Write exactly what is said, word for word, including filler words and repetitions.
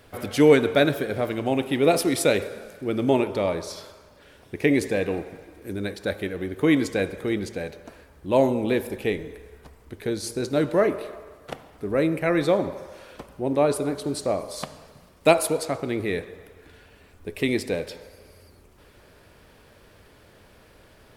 The joy and the benefit of having a monarchy, but that's what you say when the monarch dies. The king is dead, or in the next decade it'll be the queen is dead, the queen is dead. Long live the king, because there's no break. The reign carries on. One dies, the next one starts. That's what's happening here. The king is dead.